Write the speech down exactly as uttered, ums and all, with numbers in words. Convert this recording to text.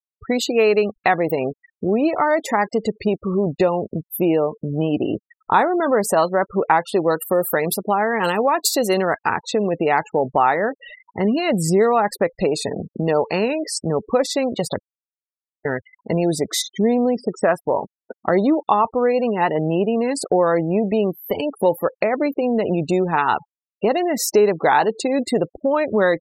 appreciating everything. We are attracted to people who don't feel needy. I remember a sales rep who actually worked for a frame supplier, and I watched his interaction with the actual buyer, and he had zero expectation, no angst, no pushing, just a and he was extremely successful. Are you operating at a neediness, or are you being thankful for everything that you do have? Get in a state of gratitude to the point where